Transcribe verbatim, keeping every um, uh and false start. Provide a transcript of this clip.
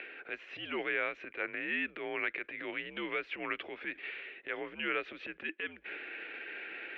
Six lauréats cette année. Dans la catégorie Innovation, le trophée est revenu à la société M...